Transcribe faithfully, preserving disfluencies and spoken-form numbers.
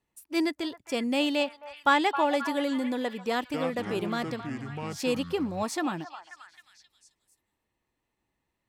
ദിനത്തിൽ ചെന്നൈയിലെ പല കോളേജുകളിൽ നിന്നുള്ള വിദ്യാർത്ഥികളുടെ പെരുമാറ്റം ശരിക്കും മോശമാണ്.